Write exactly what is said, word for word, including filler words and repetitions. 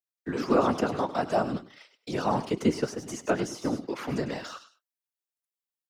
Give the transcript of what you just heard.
Le joueur incarnant Adam ira enquêter sur cette disparition au fond des mers.